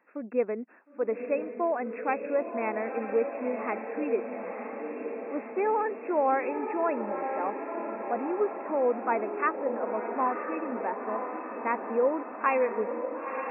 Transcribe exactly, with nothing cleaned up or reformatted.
forgiven for the shameful and treacherous manner in which he had treated him, was still on shore enjoying himself, but he was told by the captain of a small trading vessel that the old pirate was